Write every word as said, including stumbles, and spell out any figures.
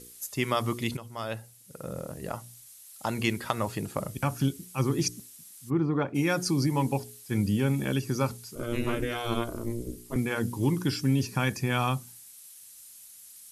das Thema wirklich nochmal äh, ja, angehen kann auf jeden Fall. Ja, also ich würde sogar eher zu Simon Boch tendieren, ehrlich gesagt, äh, mhm. weil der ähm, von der Grundgeschwindigkeit her